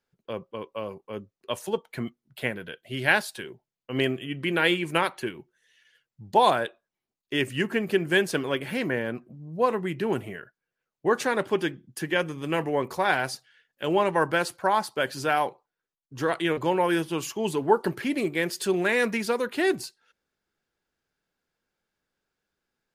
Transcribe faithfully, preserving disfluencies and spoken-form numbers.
a a a, a flip com- candidate. He has to. I mean, you'd be naive not to. But if you can convince him, like, hey, man, what are we doing here? We're trying to put to, together the number one class, and one of our best prospects is out, you know, going to all these other schools that we're competing against to land these other kids.